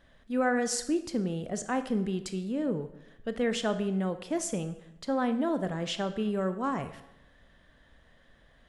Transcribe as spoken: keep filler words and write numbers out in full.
You are as sweet to me as I can be to you, but there shall be no kissing till I know that I shall be your wife."